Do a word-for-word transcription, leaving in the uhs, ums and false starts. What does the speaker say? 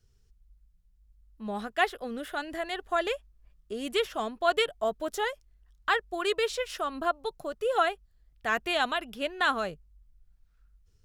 মহাকাশ অনুসন্ধানের ফলে এই যে সম্পদের অপচয় আর পরিবেশের সম্ভাব্য ক্ষতি হয় তাতে আমার ঘেন্না হয়।